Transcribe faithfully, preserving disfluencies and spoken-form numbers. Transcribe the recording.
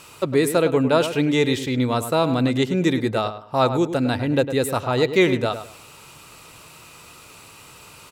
ಬೇಸರಗೊಂಡ ಶೃಂಗೇರಿ ಶ್ರೀನಿವಾಸ ಮನೆಗೆ ಹಿಂದಿರುಗಿದ ಹಾಗೂ ತನ್ನ ಹೆಂಡತಿಯ ಸಹಾಯ ಕೇಳಿದ.